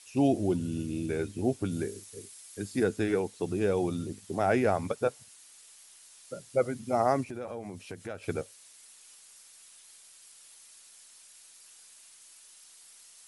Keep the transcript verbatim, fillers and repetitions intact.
السوق والظروف ال- السياسيه والاقتصاديه والاجتماعيه عامه ما بتدعمش ده او ما بتشجعش ده.